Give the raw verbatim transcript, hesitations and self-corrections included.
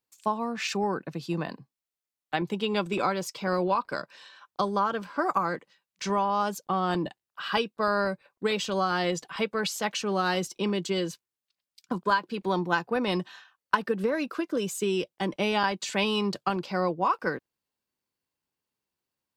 far short of a human. I'm thinking of the artist Kara Walker. A lot of her art draws on hyper-racialized, hyper-sexualized images of Black people and Black women. I could very quickly see an A I trained on Kara Walker